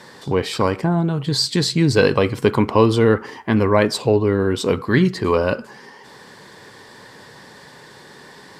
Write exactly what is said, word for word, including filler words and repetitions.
wish like, oh no, just just use it. Like if the composer and the rights holders agree to it,